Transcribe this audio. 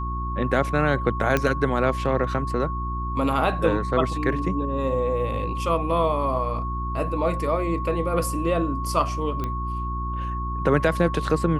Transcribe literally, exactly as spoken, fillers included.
انت عارف ان انا كنت عايز اقدم عليها في شهر خمسة ده. ما انا هقدم سايبر سيكيورتي. عشان آه، ان شاء الله اقدم اي تي اي تاني بقى، بس اللي هي التسع شهور دي. طب انت عارف ان هي بتتخصم